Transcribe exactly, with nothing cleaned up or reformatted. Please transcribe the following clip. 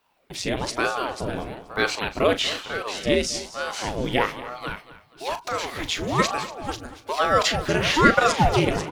Всем осталось, пошла прочь, здесь я. Я тоже хочу. Можно? Очень хорошо.